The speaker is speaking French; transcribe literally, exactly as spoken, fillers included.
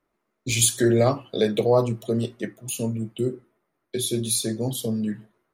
Jusque-là, les droits du premier époux sont douteux et ceux du second sont nuls.